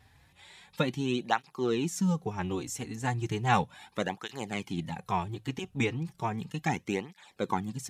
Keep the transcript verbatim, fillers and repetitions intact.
Vậy thì đám cưới xưa của Hà Nội sẽ diễn ra như thế nào? Và đám cưới ngày nay thì đã có những cái tiếp biến, có những cái cải tiến và có những cái sự